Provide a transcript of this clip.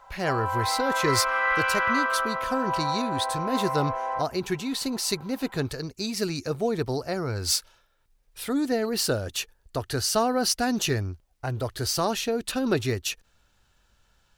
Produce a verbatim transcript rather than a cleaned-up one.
pair of researchers, the techniques we currently use to measure them are introducing significant and easily avoidable errors. Through their research, Doctor Sara Stanchin and Doctor Sasho Tomajic